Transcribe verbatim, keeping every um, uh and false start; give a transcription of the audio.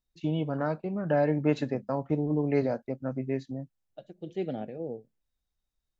चीनी बना के मैं डायरेक्ट बेच देता हूँ, फिर वो लोग ले जाते हैं अपना विदेश में। अच्छा, खुद से ही बना रहे हो?